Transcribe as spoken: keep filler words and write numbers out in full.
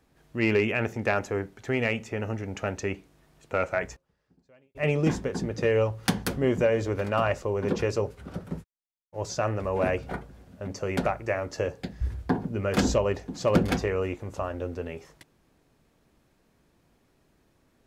Really, anything down to between eighty and one hundred twenty is perfect. So any, any loose bits of material, remove those with a knife or with a chisel, or sand them away until you're back down to the most solid, solid material you can find underneath.